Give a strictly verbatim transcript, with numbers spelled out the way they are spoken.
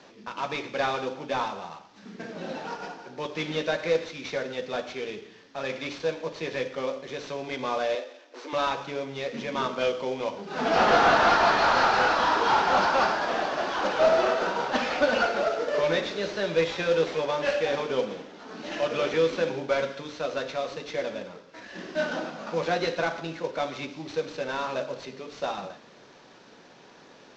a abych bral, dokud dává. Boty mě také příšerně tlačily, ale když jsem oci řekl, že jsou mi malé, zmlátil mě, že mám velkou nohu. Konečně jsem vešel do slovanského domu. Odložil jsem Hubertus a začal se červenat. Po řadě trapných okamžiků jsem se náhle ocitl v sále.